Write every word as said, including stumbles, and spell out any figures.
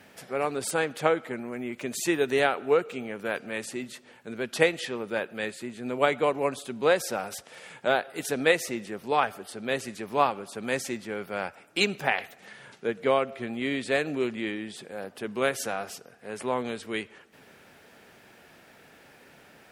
But on the same token, when you consider the outworking of that message and the potential of that message and the way God wants to bless us, uh, it's a message of life, it's a message of love, it's a message of uh, impact that God can use and will use uh, to bless us as long as we